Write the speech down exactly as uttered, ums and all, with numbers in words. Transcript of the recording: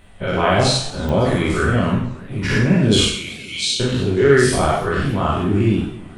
At last, and luckily for him, a tremendous, simply very flat where he wanted to be.